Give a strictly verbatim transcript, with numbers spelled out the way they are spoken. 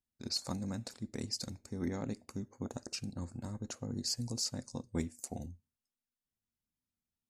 It is fundamentally based on periodic pre-production of an arbitrary single-cycle waveform.